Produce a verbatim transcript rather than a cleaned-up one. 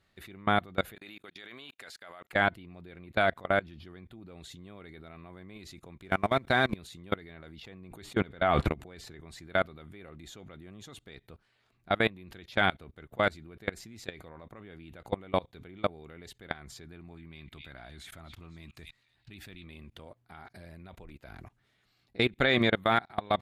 firmato da Federico Geremicca, scavalcati in modernità, coraggio e gioventù da un signore che tra nove mesi compirà novanta anni, un signore che nella vicenda in questione peraltro può essere considerato davvero al di sopra di ogni sospetto, avendo intrecciato per quasi due terzi di secolo la propria vita con le lotte per il lavoro e le speranze del movimento operaio. Si fa naturalmente riferimento a eh, Napolitano. E il Premier va alla